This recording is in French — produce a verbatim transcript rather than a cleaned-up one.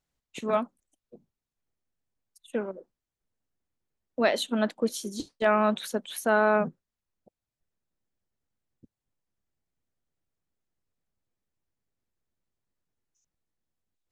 tu vois, sur, ouais, sur notre quotidien, tout ça, tout ça.